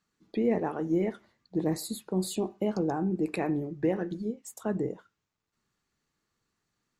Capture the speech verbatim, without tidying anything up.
à l'arrière de la suspension air-lame des camions Berliet Stradair.